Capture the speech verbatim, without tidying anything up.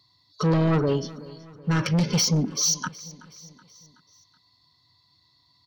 glory, magnificence,